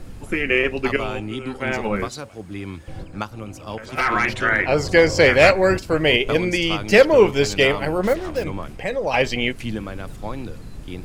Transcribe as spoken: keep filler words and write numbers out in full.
able to go neben unserem Wasserproblem machen uns auch die I was gonna say that works for me. In the demo of this game, I remember them penalizing you. Viele meiner Freunde